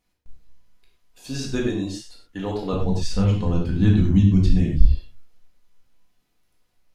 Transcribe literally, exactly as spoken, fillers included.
Fils d'ébéniste, il entre en apprentissage dans l'atelier de Louis Bottinelli.